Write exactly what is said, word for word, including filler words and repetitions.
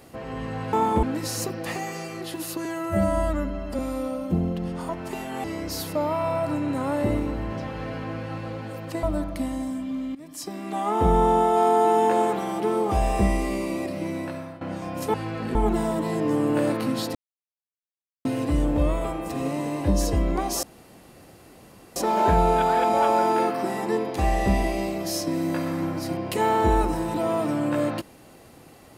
It's an honor to wait here, thrown out in the wreckage. Didn't want this in my cycling and paces. You gathered all the wreckage.